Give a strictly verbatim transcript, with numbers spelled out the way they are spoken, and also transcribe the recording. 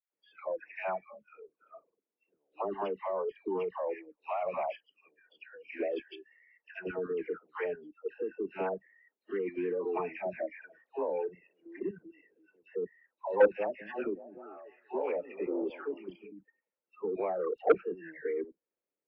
It's hard to handle. One horsepower, two horsepower, five options in terms of license, and a number of different brands. So this is not very good at line contact flow. And the reason is that although that kind of flow activity was really key to a wire open area,